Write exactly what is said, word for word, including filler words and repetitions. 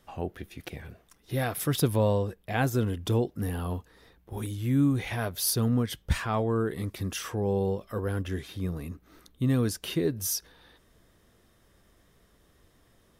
hope if you can. Yeah, first of all, as an adult now, boy, you have so much power and control around your healing. You know, as kids,